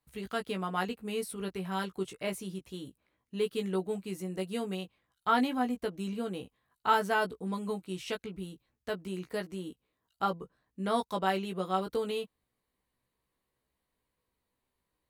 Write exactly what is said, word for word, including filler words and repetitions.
افریقہ کے ممالک میں صورتحال کچھ ایسی ہی تھی لیکن لوگوں کی زندگیوں میں آنے والی تبدیلیوں نے آزاد امنگوں کی شکل بھی تبدیل کر دی اب نو قبائلی بغاوتوں نے